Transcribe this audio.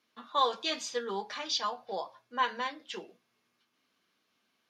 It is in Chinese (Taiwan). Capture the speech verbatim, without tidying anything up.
然后电磁炉开小火慢慢煮。